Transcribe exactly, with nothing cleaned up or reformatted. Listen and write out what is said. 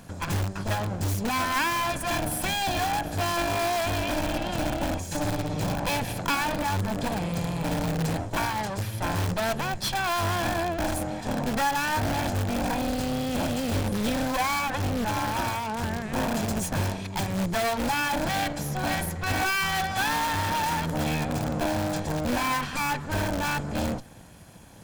Close my eyes and see your face. If I love again, I'll find other charms, but I'll make believe you are in arms. And though my lips whisper I love you, my heart will not be